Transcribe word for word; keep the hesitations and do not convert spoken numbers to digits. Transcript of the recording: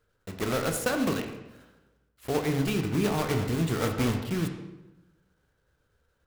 regular assembly. For indeed we are in danger of being accused